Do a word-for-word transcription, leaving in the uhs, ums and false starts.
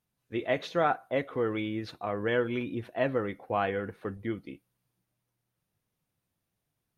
The extra equerries are rarely if ever required for duty.